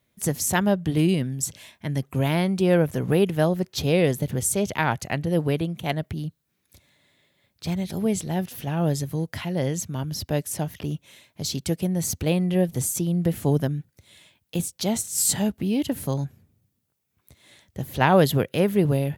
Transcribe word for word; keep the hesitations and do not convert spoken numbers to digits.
of summer blooms and the grandeur of the red velvet chairs that were set out under the wedding canopy. Janet always loved flowers of all colours, Mum spoke softly as she took in the splendour of the scene before them. It's just so beautiful. The flowers were everywhere,